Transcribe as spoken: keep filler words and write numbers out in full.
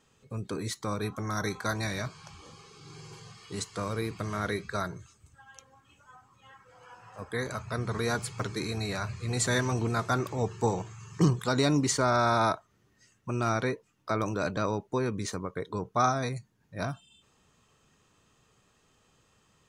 untuk histori penarikannya ya. Histori penarikan. Oke, akan terlihat seperti ini ya. Ini saya menggunakan Oppo. Kalian bisa menarik, kalau nggak ada Oppo ya bisa pakai GoPay ya.